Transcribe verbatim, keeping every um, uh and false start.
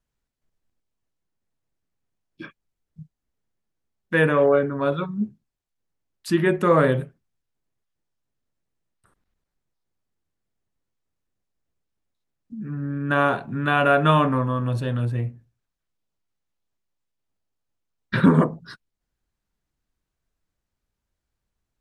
Pero bueno, más o menos. Sigue todo a ver. Na, Nara, no, no, no, no sé, no sé.